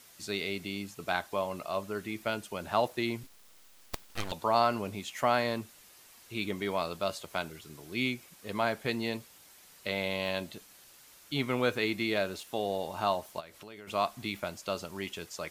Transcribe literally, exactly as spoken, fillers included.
A D's the backbone of their defense when healthy. LeBron, when he's trying, he can be one of the best defenders in the league, in my opinion. And even with A D at his full health, like the Lakers' defense doesn't reach its like